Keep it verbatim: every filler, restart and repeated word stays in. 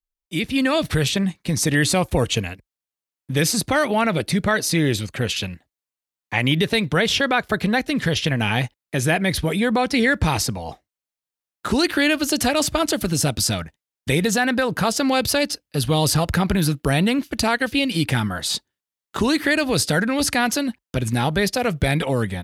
If you know of Christian, consider yourself fortunate. This is part one of a two-part series with Christian. I need to thank Bryce Sherbach for connecting Christian and I, as that makes what you're about to hear possible. Cooley Creative is the title sponsor for this episode. They design and build custom websites, as well as help companies with branding, photography, and e-commerce. Cooley Creative was started in Wisconsin, but is now based out of Bend, Oregon.